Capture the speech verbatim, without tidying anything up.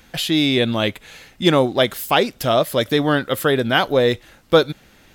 and like, you know, like fight tough. Like they weren't afraid in that way, but